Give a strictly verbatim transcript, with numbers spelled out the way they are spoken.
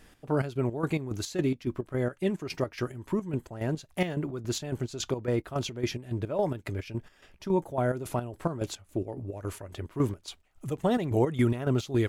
developer has been working with the city to prepare infrastructure improvement plans and with the San Francisco Bay Conservation and Development Commission to acquire the final permits for waterfront improvements. The Planning Board unanimously